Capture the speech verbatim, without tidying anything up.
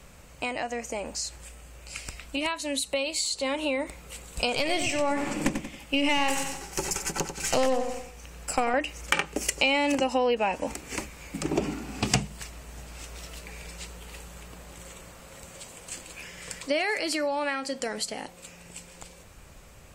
and other things. You have some space down here, and in this drawer you have a little card and the Holy Bible. There is your wall-mounted thermostat.